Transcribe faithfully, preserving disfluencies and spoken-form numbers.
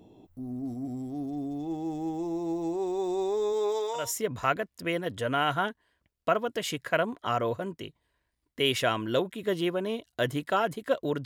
अस्य भागत्वेन जनाः पर्वतशिखरम् आरोहन्ति, तेषां लौकिकजीवने अधिकाधिक ऊर्जा